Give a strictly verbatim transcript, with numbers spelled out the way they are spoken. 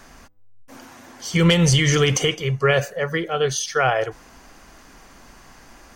Humans usually take a breath every other stride.